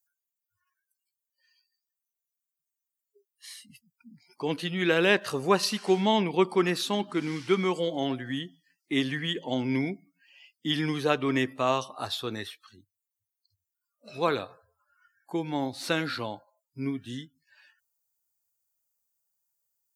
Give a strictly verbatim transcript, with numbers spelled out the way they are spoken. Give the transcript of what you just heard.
Continue la lettre, « Voici comment nous reconnaissons que nous demeurons en lui et lui en nous. Il nous a donné part à son esprit. » Voilà comment Saint Jean nous dit